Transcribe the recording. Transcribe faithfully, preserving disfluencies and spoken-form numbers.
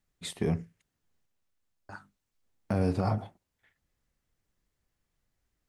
istiyorum. Evet abi.